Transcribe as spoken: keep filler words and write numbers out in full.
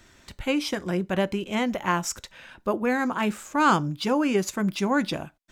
patiently, but at the end asked, "But where am I from? Joey is from Georgia."